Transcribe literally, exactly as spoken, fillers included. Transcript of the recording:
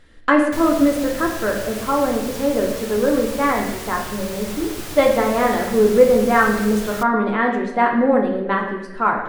I suppose Mister Cuthbert is hauling potatoes to the lily stand this afternoon, is he? Said Diana, who had ridden down to Mister Harmon Andrews that morning in Matthew's cart.